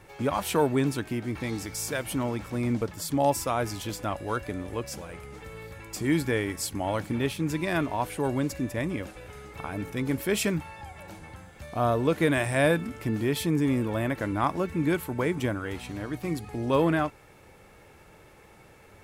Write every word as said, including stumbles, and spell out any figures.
The offshore winds are keeping things exceptionally clean, but the small size is just not working, it looks like. Tuesday, smaller conditions again, offshore winds continue. I'm thinking fishing. Uh, looking ahead, conditions in the Atlantic are not looking good for wave generation. Everything's blowing out